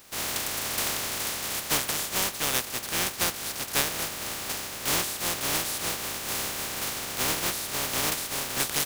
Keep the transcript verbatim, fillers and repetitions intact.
Pose doucement, tu enlèves tes trucs là, tout ce qui traîne. Doucement, doucement. Doucement, doucement. J'ai pris